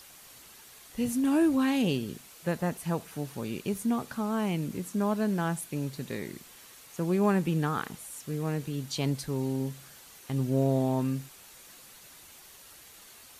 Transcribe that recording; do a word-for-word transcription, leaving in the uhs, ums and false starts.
there's no way that that's helpful for you. It's not kind. It's not a nice thing to do. So we want to be nice. We want to be gentle and warm